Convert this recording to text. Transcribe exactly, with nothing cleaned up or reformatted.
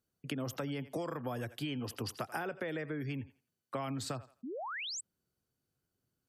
ostajien korvaa ja kiinnostusta L P-levyihin, kansa